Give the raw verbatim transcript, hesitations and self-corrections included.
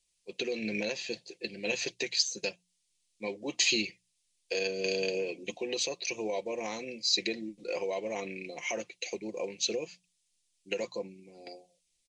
قلت له ان ملف ان ملف التكست ده موجود فيه آه لكل سطر هو عباره عن سجل، هو عباره عن حركه حضور او انصراف لرقم آه